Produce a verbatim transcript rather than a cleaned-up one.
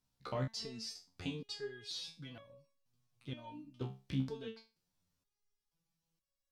artists, painters, you know, you know, the people that